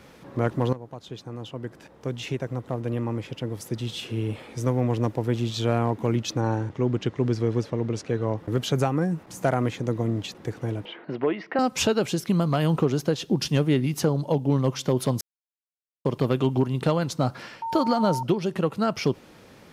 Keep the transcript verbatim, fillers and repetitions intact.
Bo jak można popatrzeć na nasz obiekt, to dzisiaj tak naprawdę nie mamy się czego wstydzić i znowu można powiedzieć, że okoliczne kluby czy kluby z województwa lubelskiego wyprzedzamy, staramy się dogonić tych najlepszych. Z boiska przede wszystkim mają korzystać uczniowie Liceum Ogólnokształcącego Sportowego Górnika Łęczna. To dla nas duży krok naprzód.